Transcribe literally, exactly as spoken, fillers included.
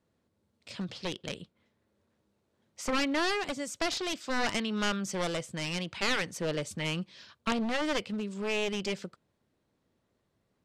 completely. So I know, especially for any mums who are listening, any parents who are listening, I know that it can be really difficult